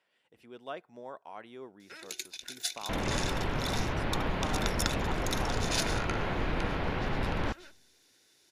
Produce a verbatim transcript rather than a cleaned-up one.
If you would like more audio resources, please follow us.